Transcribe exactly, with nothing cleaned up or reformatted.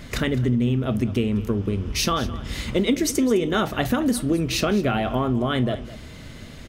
kind of the name of the game for Wing Chun. And interestingly enough, I found this Wing Chun guy online that